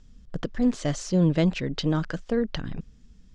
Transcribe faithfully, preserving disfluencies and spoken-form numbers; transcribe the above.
but the princess soon ventured to knock a third time.